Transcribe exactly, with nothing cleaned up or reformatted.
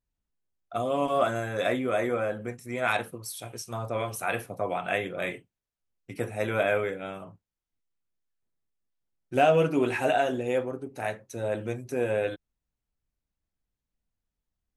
اه انا ايوه ايوه البنت دي انا عارفها بس مش عارف اسمها طبعا، بس عارفها طبعا، ايوه ايوه. دي كانت حلوه قوي اه. لا برضو الحلقه اللي هي برضو بتاعت البنت.